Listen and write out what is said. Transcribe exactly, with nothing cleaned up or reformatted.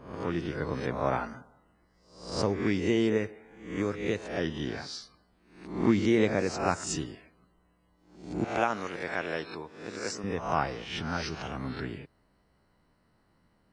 politica contemporană. Sau cu ideile your pet ideas, cu ideile care îți plac ție, cu planurile pe care le ai tu, pentru că sunt de paie și nu ajută la mântuire.